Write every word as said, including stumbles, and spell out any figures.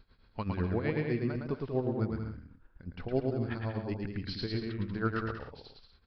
On their way, they met the four women and told them how they could be saved from their troubles.